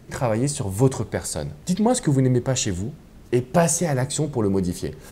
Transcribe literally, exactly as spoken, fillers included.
Travaillez sur votre personne. Dites-moi ce que vous n'aimez pas chez vous et passez à l'action pour le modifier.